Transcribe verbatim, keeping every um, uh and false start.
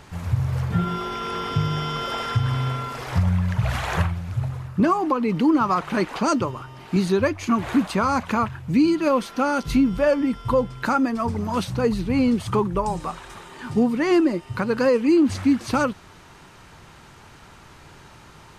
Na obali Dunava kraj Kladova iz rečnog plićaka vire ostaci velikog kamenog mosta iz rimskog doba. U vreme kada ga je rimski car